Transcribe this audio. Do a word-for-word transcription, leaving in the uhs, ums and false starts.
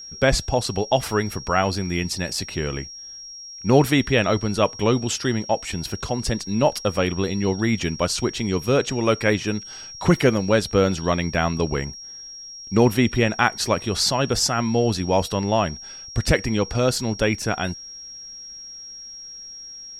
the best possible offering for browsing the internet securely. NordVPN opens up global streaming options for content not available in your region by switching your virtual location quicker than Wes Burns running down the wing. NordVPN acts like your cyber Sam Morsey whilst online, protecting your personal data and